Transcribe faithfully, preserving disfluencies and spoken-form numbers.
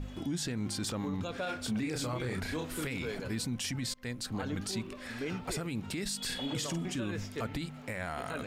udsendelse, som, som ligger så op af et fag. Det er sådan typisk dansk matematik. Og så har vi en gæst i studiet, og det er